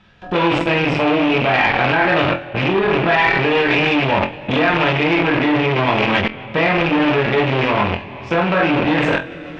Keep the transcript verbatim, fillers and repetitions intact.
Those things hold me back. I'm not going to live back there anymore. Yeah, my neighbor did me wrong. My family member did me wrong. Somebody did